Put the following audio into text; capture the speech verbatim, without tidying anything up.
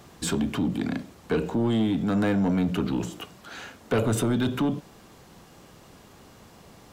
solitudine, per cui non è il momento giusto. Per questo video è tutto.